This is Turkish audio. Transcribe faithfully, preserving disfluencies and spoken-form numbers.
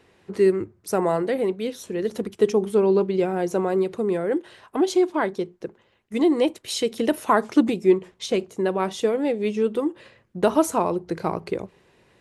yaptığım zamandır hani bir süredir tabii ki de çok zor olabiliyor, her zaman yapamıyorum ama şey fark ettim, güne net bir şekilde farklı bir gün şeklinde başlıyorum ve vücudum daha sağlıklı kalkıyor.